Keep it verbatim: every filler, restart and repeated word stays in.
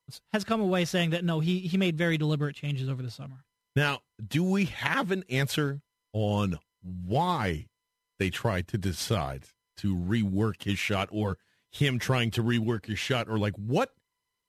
has come away saying that, no, he, he made very deliberate changes over the summer. Now, do we have an answer on why they tried to decide to rework his shot, or him trying to rework his shot, or like what